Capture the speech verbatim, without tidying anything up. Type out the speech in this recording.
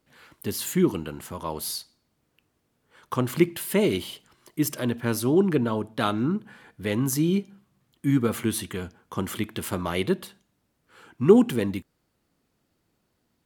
des Führenden voraus. Konfliktfähig ist eine Person genau dann, wenn sie überflüssige Konflikte vermeidet, notwendige